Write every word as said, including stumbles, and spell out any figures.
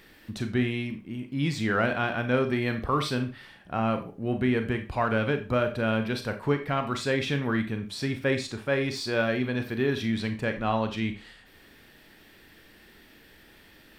to be e- easier. I, I know the in-person uh, will be a big part of it, but uh, just a quick conversation where you can see face-to-face, uh, even if it is using technology.